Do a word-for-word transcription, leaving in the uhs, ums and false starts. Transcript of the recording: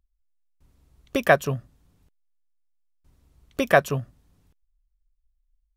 Pikachu. Pikachu.